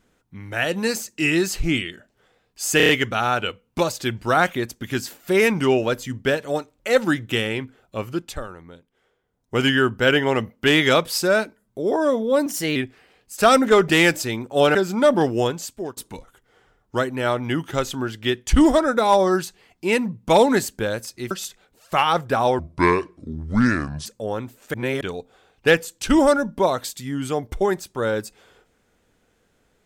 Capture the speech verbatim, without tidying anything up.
Madness is here. Say goodbye to busted brackets because FanDuel lets you bet on every game of the tournament. Whether you're betting on a big upset or a one seed, it's time to go dancing on America's number one sportsbook. Right now, new customers get two hundred dollars in bonus bets if your first five dollars bet wins on FanDuel. That's two hundred bucks to use on point spreads